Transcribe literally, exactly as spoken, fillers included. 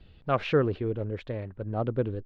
Now surely he would understand, but not a bit of it.